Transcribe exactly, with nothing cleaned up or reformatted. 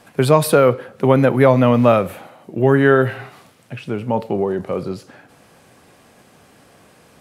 There's also the one that we all know and love, warrior. Actually, there's multiple warrior poses.